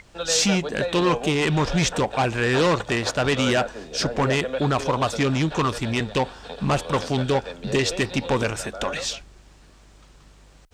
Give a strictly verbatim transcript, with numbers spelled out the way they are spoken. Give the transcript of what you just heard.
si todo lo que hemos visto alrededor de esta avería supone una formación y un conocimiento más profundo de este tipo de receptores.